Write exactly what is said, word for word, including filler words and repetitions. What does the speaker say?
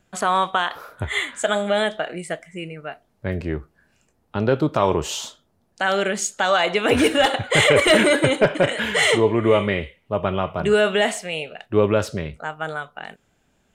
Sama Pak. Senang banget Pak bisa kesini Pak. Thank you. Anda tuh Taurus. Taurus, tahu aja Pak kita. dua puluh dua Mei, delapan puluh delapan. dua belas Mei Pak. dua belas Mei. delapan puluh delapan.